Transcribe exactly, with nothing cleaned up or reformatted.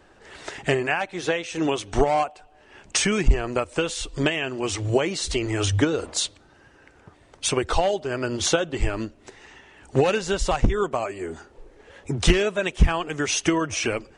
And an accusation was brought to him that this man was wasting his goods. So he called him and said to him, "What is this I hear about you? Give an account of your stewardship,